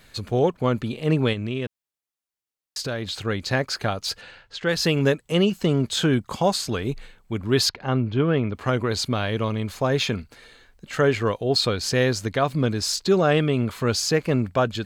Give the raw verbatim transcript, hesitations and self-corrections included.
support won't be anywhere near Stage three tax cuts, stressing that anything too costly would risk undoing the progress made on inflation. The Treasurer also says the government is still aiming for a second budget